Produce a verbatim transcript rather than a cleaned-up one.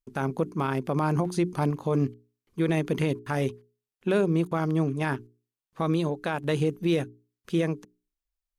ตามกฎหมายประมาณ หกสิบพัน คนอยู่ในประเทศไทยเริ่มมีความยุ่งยากพอมีโอกาสได้เฮ็ดเวียกเพียง